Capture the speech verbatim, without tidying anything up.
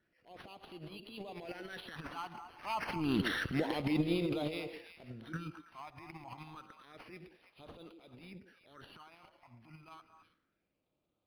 औसाफ सिद्दीकी व मौलाना शहजाद काफी मुआविनीन रहे। अब्दुल कादिर मोहम्मद आसिफ, हसन अदीब और शायर अब्दुल्ला